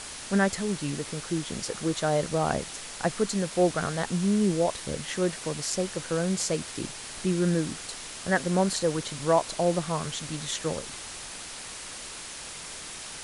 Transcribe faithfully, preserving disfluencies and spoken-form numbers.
When I told you the conclusions at which I had arrived, I put in the foreground that Mimi Watford should, for the sake of her own safety, be removed, and that the monster which had wrought all the harm should be destroyed.